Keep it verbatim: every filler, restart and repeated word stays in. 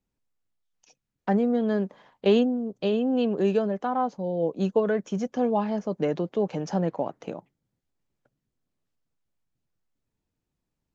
아니면은 A인 A님 의견을 따라서 이거를 디지털화해서 내도 또 괜찮을 것 같아요.